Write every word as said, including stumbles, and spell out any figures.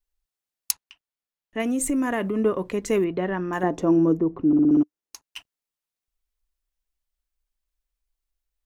Ranyisi mar adundo oket e wi daram mar tong' modhukno.